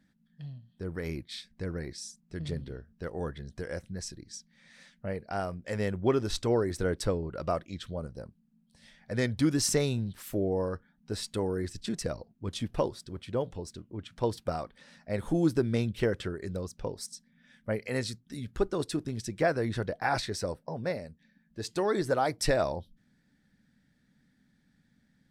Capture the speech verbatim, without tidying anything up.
mm. their age, their race, their mm. gender, their origins, their ethnicities, right? Um, and then what are the stories that are told about each one of them? And then do the same for the stories that you tell, what you post, what you don't post, what you post about, and who is the main character in those posts, right? And as you, you put those two things together, you start to ask yourself, oh man, the stories that I tell